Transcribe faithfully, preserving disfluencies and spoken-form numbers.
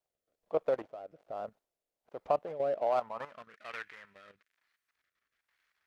Go thirty-five this time. They're punting away all our money on the other game modes.